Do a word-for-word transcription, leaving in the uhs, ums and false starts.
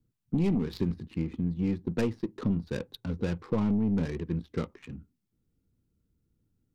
Numerous institutions use the basic concept as their primary mode of instruction.